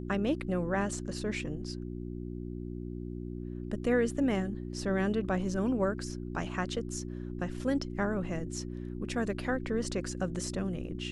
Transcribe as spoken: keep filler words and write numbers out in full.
I make no rash assertions. But there is the man, surrounded by his own works, by hatchets, by flint arrowheads, which are the characteristics of the Stone Age.